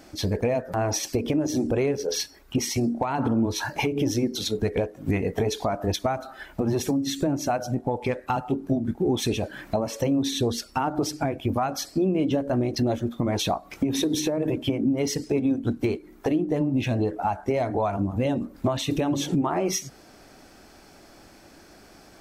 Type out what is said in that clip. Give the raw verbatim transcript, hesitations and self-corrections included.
do decreto, as pequenas empresas que se enquadram nos requisitos do decreto três mil quatrocentos e trinta e quatro, elas estão dispensadas de qualquer ato público, ou seja, elas têm os seus atos arquivados imediatamente na junta comercial. E você observa que nesse período de trinta e um de janeiro até agora, novembro, nós tivemos mais